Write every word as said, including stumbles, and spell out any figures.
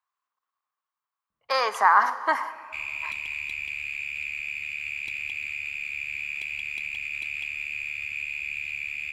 Esa.